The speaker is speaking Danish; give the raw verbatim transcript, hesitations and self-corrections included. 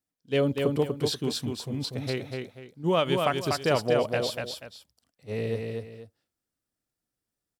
lave en produktbeskrivelse, som kunden skal have. Nu er vi nu faktisk, faktisk der, hvor at, at, at, øh,